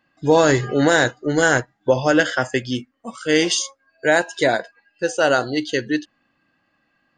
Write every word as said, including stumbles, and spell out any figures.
وای اومد اومد با حال خفگی. آخیش رد کرد. پسرم یه کبریت